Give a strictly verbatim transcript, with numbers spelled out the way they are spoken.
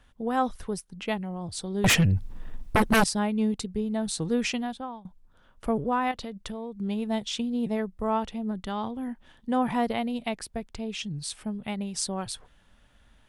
Wealth was the general solution, but this I knew to be no solution at all, for Wyatt had told me that she neither brought him a dollar nor had any expectations from any source.